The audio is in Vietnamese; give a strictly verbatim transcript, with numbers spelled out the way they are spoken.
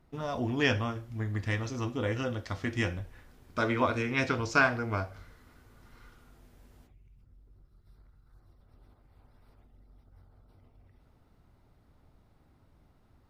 Là uống liền thôi, mình mình thấy nó sẽ giống kiểu đấy hơn là cà phê thiền này. Tại vì gọi thế nghe cho nó sang thôi mà.